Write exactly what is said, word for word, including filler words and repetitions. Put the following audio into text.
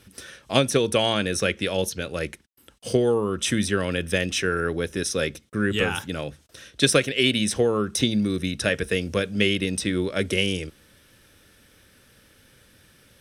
Until Dawn is like the ultimate like horror choose your own adventure with this like group yeah. of, you know, just like an eighties horror teen movie type of thing, but made into a game.